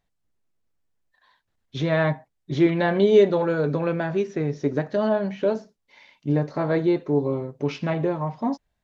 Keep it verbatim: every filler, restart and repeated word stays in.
J'ai un- j'ai une amie dont le, dont le mari, c'est c'est exactement la même chose. Il a travaillé pour, euh, pour Schneider en France.